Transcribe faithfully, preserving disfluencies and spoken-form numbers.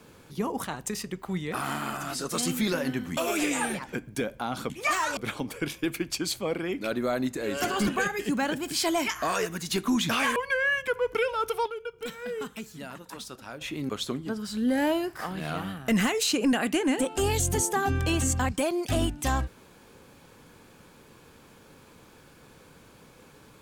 Yoga tussen de koeien. Ah, dat was die villa in de buurt. Oh, ja, ja, ja. De aangebrande ja. ribbetjes van Rick. Nou, die waren niet te eten. Dat was de barbecue bij dat witte chalet. Oh ja, met die jacuzzi. Oh, nee, ik heb mijn bril laten vallen in de beek. Ja, dat was dat huisje in Bastogne. Dat was leuk. Oh ja. ja. Een huisje in de Ardennen? De eerste stap is Ardennen-etap.